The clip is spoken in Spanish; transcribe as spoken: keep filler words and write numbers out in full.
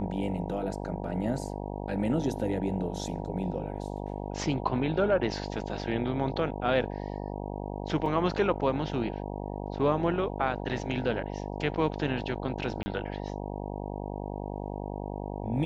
bien en todas las campañas, al menos yo estaría viendo cinco mil dólares. cinco mil dólares, usted está subiendo un montón. A ver, supongamos que lo podemos subir. Subámoslo a tres mil dólares. ¿Qué puedo obtener yo con tres mil dólares?